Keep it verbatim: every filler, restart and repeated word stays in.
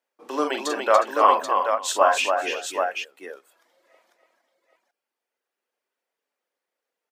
Bloomington dot com slash give.